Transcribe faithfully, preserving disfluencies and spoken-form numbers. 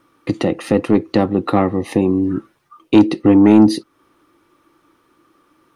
Architect Frederick W. Carver famed it remains